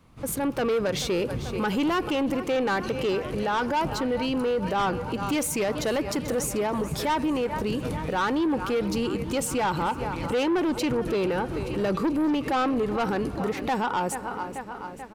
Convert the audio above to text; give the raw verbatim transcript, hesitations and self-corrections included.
सहस्रतमे वर्षे महिलाकेन्द्रिते नाटके लागा चुनरी में दाग इत्यस्य चलच्चित्रस्य मुख्याभिनेत्री रानी मुखर्जी इत्यस्याः प्रेमरुचिरूपेण लघुभूमिकां निर्वहन् दृष्टः आसीत्।